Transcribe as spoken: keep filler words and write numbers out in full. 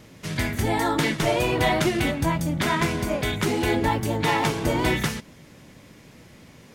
Tell me, baby, do you like it like this? Do you like it like this?